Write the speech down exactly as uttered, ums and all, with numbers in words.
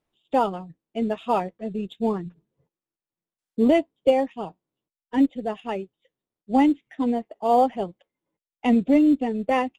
star in the heart of each one. Lift their hearts unto the heights whence cometh all help, and bring them back